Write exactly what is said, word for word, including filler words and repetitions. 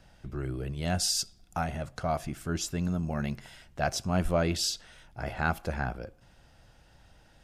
brew. And yes, I have coffee first thing in the morning. That's my vice. I have to have it.